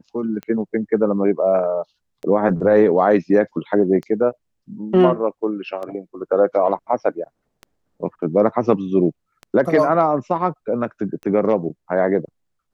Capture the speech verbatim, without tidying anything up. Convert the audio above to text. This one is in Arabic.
كل فين وفين كده لما يبقى الواحد رايق وعايز ياكل حاجه زي كده، مم. مره كل شهرين كل ثلاثه على حسب يعني، واخد بالك حسب الظروف. لكن طبعا. انا انصحك انك تج- تجربه، هيعجبك.